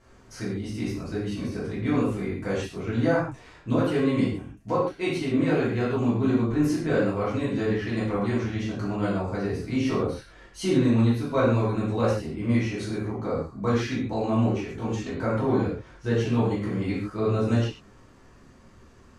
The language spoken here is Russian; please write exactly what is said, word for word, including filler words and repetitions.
естественно, в зависимости от регионов и качества жилья, но тем не менее. Вот эти меры, я думаю, были бы принципиально важны для решения проблем жилищно-коммунального хозяйства. И еще раз, сильные муниципальные органы власти, имеющие в своих руках большие полномочия, в том числе контроля за чиновниками, их назначения,